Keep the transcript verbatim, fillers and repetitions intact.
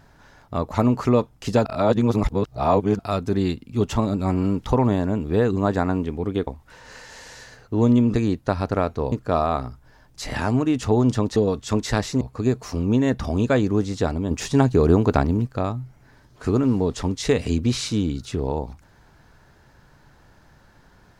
어, 관훈클럽 기자인 것은 아홉 아들이 요청한 토론회에는 왜 응하지 않았는지 모르겠고 의원님 댁이 있다 하더라도 그러니까 제 아무리 좋은 정치, 정치하시니 그게 국민의 동의가 이루어지지 않으면 추진하기 어려운 것 아닙니까? 그거는 뭐 정치의 에이비씨죠.